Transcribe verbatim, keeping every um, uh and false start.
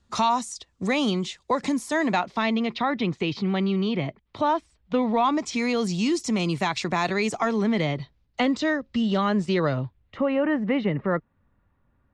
cost, range, or concern about finding a charging station when you need it. Plus, the raw materials used to manufacture batteries are limited. Enter Beyond Zero, Toyota's vision for a